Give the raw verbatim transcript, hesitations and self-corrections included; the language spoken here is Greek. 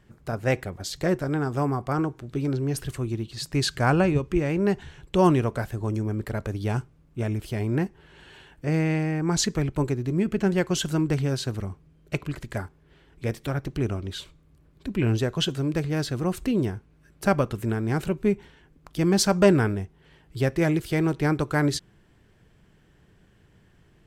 Τα δέκα βασικά ήταν ένα δώμα πάνω που πήγαινε μια στριφογυριστή σκάλα, η οποία είναι το όνειρο κάθε γονιού με μικρά παιδιά, η αλήθεια είναι. Ε, μας είπε λοιπόν και την τιμή, που ήταν διακόσιες εβδομήντα χιλιάδες ευρώ. Εκπληκτικά. Γιατί τώρα τι πληρώνεις? Τι πληρώνεις? διακόσιες εβδομήντα χιλιάδες ευρώ φτύνια. Τσάμπα το δίνανε οι άνθρωποι και μέσα μπαίνανε. Γιατί αλήθεια είναι ότι αν το κάνεις